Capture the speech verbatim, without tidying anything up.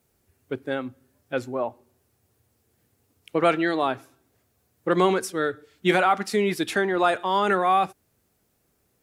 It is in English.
but them as well. What about in your life? What are moments where you've had opportunities to turn your light on or off,